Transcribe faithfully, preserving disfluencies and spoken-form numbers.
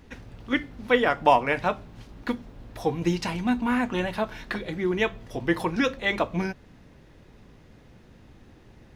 ไม่อยากบอกเลยครับคือผมดีใจมากๆเลยนะครับคือไอวิวเนี่ยผมเป็นคนเลือกเองกับมือ